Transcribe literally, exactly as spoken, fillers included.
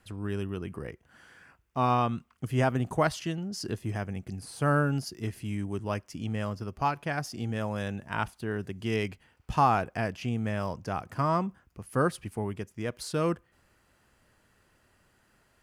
It's really, really great. Um, if you have any questions, if you have any concerns, if you would like to email into the podcast, email in after the gig pod at gmail dot com. But first, before we get to the episode,